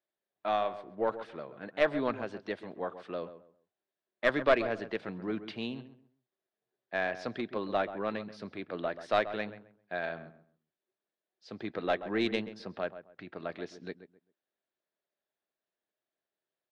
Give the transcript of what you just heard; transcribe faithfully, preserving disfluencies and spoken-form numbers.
of workflow, and everyone has a different workflow. Everybody has a different routine. Uh, some people like running, some people like cycling, um, some people like reading, some people like listening.